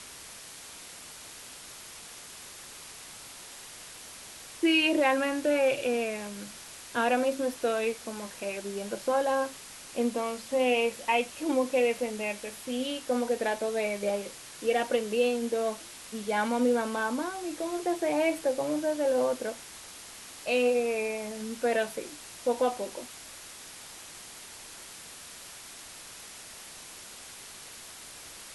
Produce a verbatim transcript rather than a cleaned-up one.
Sí, realmente em, ahora mismo estoy como que viviendo sola, entonces hay como que defenderse. Sí, como que trato de, de ir aprendiendo y llamo a mi mamá, mami, ¿cómo se hace esto? ¿Cómo se hace lo otro? Eh, pero sí, poco a poco.